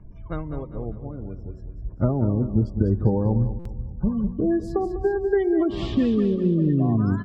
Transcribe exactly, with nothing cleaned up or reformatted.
I don't know what the whole point of this is. I don't know, this decorum. There's some vending machine!